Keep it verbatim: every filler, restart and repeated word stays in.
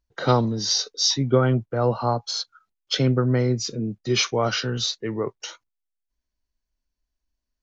comes seagoing bellhops, chambermaids, and dishwashers, they wrote.